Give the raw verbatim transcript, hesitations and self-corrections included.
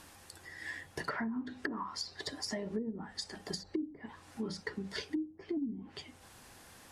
The crowd gasped as they realized that the speaker was completely naked.